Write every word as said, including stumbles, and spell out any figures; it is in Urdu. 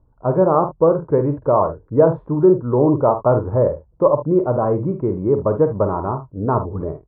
اگر آپ پر کریڈٹ کارڈ یا اسٹوڈنٹ لون کا قرض ہے تو اپنی ادائیگی کے لیے بجٹ بنانا نہ بھولیں۔